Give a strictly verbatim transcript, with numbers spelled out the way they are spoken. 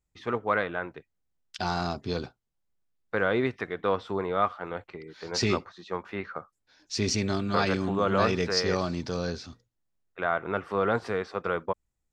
y suelo jugar adelante. Ah, piola. Pero ahí viste que todos suben y bajan, no es que tenés una Sí, posición fija. sí, sí, no, no Porque hay el un- fútbol una once dirección y es, todo eso. claro, no, el fútbol once es otro deporte.